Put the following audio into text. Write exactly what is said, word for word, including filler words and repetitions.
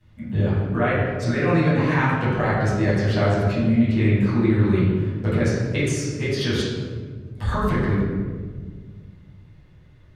Yeah. Right? So they don't even have to practice the exercise of communicating clearly because it's it's just perfectly